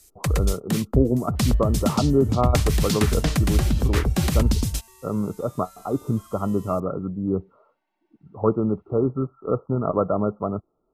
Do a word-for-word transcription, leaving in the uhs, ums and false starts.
in einem Forum aktiv war und gehandelt hat. Das war, glaube ich, das erste, wo ich so ganz ähm, das erste Mal Items gehandelt habe, also die heute mit Cases öffnen, aber damals waren das